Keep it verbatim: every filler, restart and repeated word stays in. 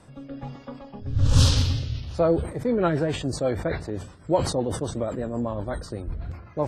So, if immunisation's so effective, what's all the fuss about the M M R vaccine? Well,